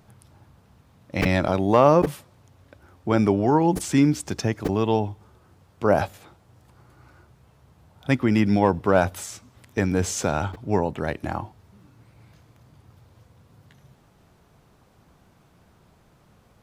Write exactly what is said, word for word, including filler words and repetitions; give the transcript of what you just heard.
And I love when the world seems to take a little breath. I think we need more breaths in this uh, world right now.